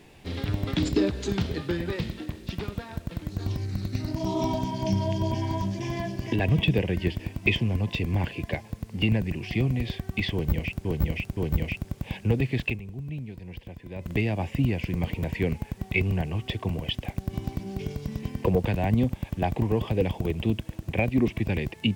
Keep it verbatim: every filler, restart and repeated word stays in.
Step to it, baby. She goes out. La noche de Reyes es una noche mágica, llena de ilusiones y sueños, sueños, sueños. No dejes que ningún niño de nuestra ciudad vea vacía su imaginación en una noche como esta. Como cada año, la Cruz Roja de la Juventud, Radio El Hospitalet y